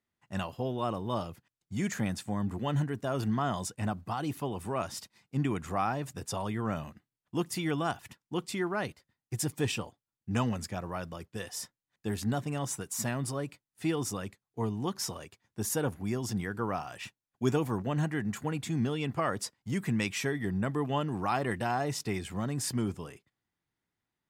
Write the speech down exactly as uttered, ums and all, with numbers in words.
and a whole lot of love, you transformed one hundred thousand miles and a body full of rust into a drive that's all your own. Look to your left. Look to your right. It's official. No one's got a ride like this. There's nothing else that sounds like, feels like, or looks like the set of wheels in your garage. With over one hundred twenty-two million parts, you can make sure your number one ride or die stays running smoothly.